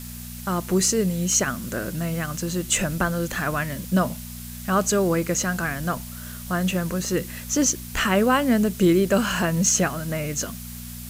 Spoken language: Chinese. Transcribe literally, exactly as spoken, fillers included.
啊、呃，不是你想的那样，就是全班都是台湾人 no， 然后只有我一个香港人 no， 完全不是，是台湾人的比例都很小的那一种。